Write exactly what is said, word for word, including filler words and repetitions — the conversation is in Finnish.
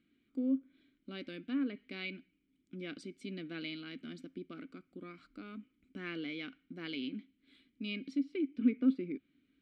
laitoin päällekkäin ja sitten sinne väliin laitoin sitä piparkakkurahkaa päälle ja väliin. Niin siis siitä tuli tosi hyvä.